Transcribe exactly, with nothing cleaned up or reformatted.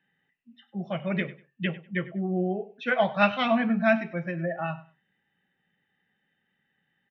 กูขอโทษเดี๋ยวเดี๋ยวเดี๋ยวกูช่วยออกค่าข้าวให้มึงห้าสิบเปอร์เซ็นต์เลยอ่ะ